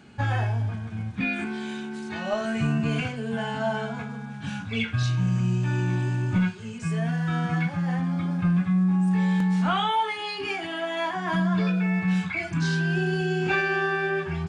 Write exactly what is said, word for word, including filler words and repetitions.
Falling in love with Jesus, falling in love with Jesus.